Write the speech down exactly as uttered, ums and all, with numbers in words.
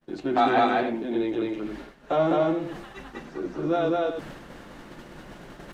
It's living uh, in, in, in England. Um, so that, that